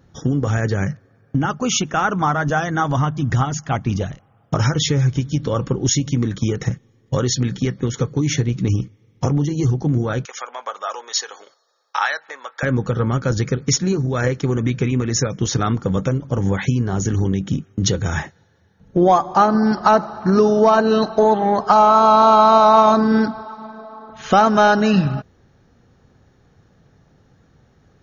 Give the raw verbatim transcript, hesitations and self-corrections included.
खून बहाया जाए, ना कोई शिकार मारा जाए, ना वहां की घास काटी जाए, और हर शय हकीकी तौर पर उसी की मिल्कियत है और इस मिल्कियत में उसका कोई शरीक नहीं। और मुझे ये हुक्म हुआ है कि फर्मा बरदारों में से रहूं। आयत में मक्का मुकर्रमा का जिक्र इसलिए हुआ है कि वो नबी करीम अलैहिस्सलाम का वतन और वही नाजिल होने की जगह है। वअन अत्लुअल कुरआन फमन